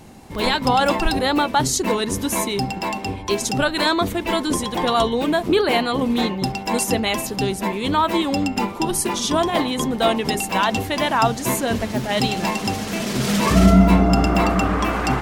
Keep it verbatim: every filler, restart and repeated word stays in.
Foi agora o programa Bastidores do Circo. Este programa foi produzido pela aluna Milena Lumini, no semestre dois mil e nove e um do curso de jornalismo da Universidade Federal de Santa Catarina.